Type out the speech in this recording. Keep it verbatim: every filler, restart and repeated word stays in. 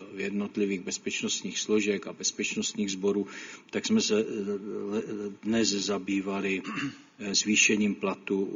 jednotlivých bezpečnostních složek a bezpečnostních sborů, tak jsme se dnes zabývali zvýšením platu